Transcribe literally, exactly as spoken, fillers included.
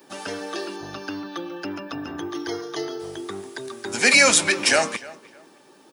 The video's a bit jumpy.